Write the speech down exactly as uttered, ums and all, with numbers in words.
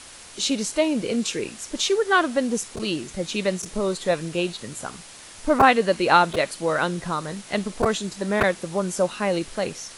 She disdained intrigues, but she would not have been displeased had she been supposed to have engaged in some, provided that the objects were uncommon, and proportioned to the merits of one so highly placed.